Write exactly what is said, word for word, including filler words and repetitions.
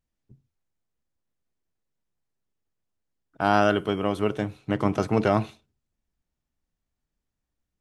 Ah, dale pues, bro, suerte. Me contás cómo te va.